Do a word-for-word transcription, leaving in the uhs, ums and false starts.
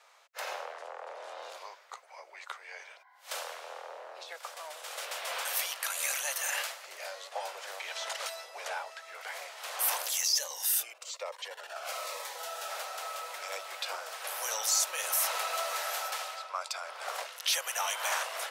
Look at what we created. He's your clone. Wie kan je redden? He has all of your gifts, but without your pain. Fuck jezelf. You need to stop Gemini. You had your time. Will Smith. It's my time now. Gemini Man.